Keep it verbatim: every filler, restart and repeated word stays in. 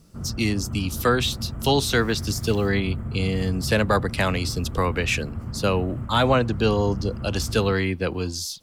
is the first full-service distillery in Santa Barbara County since Prohibition. So I wanted to build a distillery that was